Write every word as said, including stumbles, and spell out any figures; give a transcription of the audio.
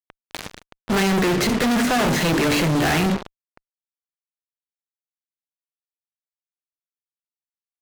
Mae yn byw tipyn o ffordd heibio Llundain.